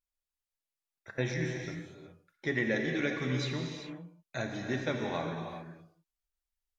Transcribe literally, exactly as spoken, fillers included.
Très juste. Quel est l'avis de la commission ? Avis défavorable.